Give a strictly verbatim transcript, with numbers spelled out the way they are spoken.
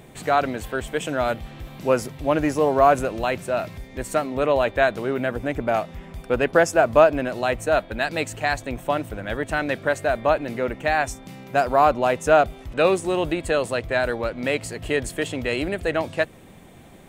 Got him his first fishing rod was one of these little rods that lights up. It's something little like that that we would never think about. But they press that button and it lights up, and that makes casting fun for them. Every time they press that button and go to cast, that rod lights up. Those little details like that are what makes a kid's fishing day, even if they don't catch